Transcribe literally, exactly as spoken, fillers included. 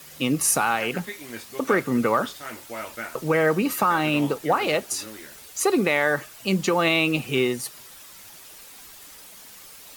inside the break room door, where we find Wyatt sitting there enjoying his